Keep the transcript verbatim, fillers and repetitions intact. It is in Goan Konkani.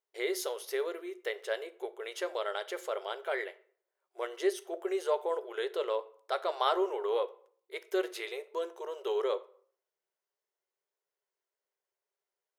हे संस्थेवरवीं तेंच्यांनी कोंकणीच्या मरणाचें फर्मान काडलें. म्हणजेच कोंकणी जो कोण उलयतलो ताका मारून उडोवप, एक तर जेलींत बंद करून दवरप.